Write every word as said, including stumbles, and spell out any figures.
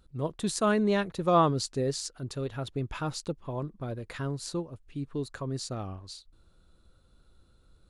not to sign the Act of Armistice until it has been passed upon by the Council of People's Commissars.